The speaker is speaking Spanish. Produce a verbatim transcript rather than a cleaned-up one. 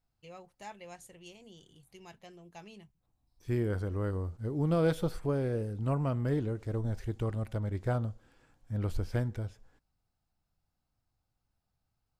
le va a gustar, le va a hacer bien y, y estoy marcando un camino. Sí, desde luego. Eh, Uno de esos fue Norman Mailer, que era un escritor norteamericano en los sesenta.